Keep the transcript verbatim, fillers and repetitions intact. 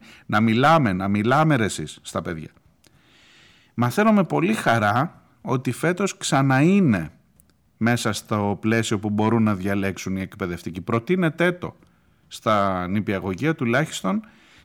Να μιλάμε, να μιλάμε ρε εσείς στα παιδιά. Μαθαίνω με πολύ χαρά ότι φέτος ξανά είναι μέσα στο πλαίσιο που μπορούν να διαλέξουν οι εκπαιδευτικοί. Προτείνετε το στα νηπιαγωγεία τουλάχιστον